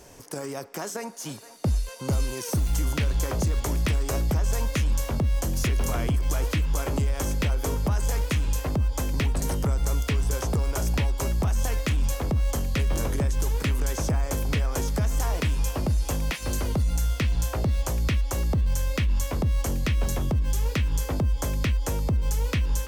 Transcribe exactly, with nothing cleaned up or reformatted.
Будто я Казанти, на мне сутки в наркоте, будто я Казанти. Всех твоих плохих парней оставил позади. Мутим с братом то, за что нас могут посадить. Это грязь, что превращает в мелочь косари.